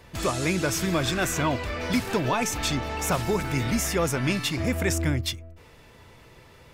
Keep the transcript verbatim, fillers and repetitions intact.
Além da sua imaginação, Lipton Ice Tea, sabor deliciosamente refrescante.